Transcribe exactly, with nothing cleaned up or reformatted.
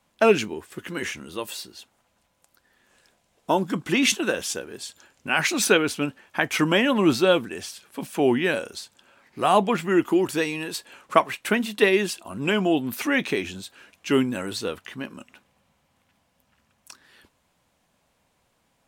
eligible for Commissioners' offices. On completion of their service, national servicemen had to remain on the reserve list for four years, liable to be recalled to their units for up to twenty days on no more than three occasions during their reserve commitment.